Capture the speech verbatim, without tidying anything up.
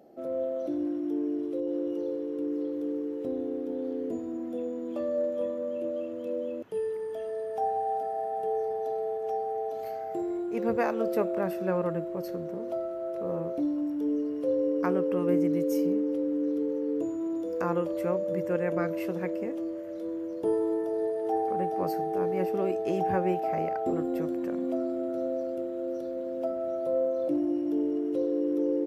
এভাবে আলু চপটা আসলে আমার অনেক পছন্দ। তো আলুটা ভেজে নিচ্ছি। আলুর চপ ভিতরে মাংস থাকে, অনেক পছন্দ। আমি আসলে এইভাবেই খাই আলুর চপটা।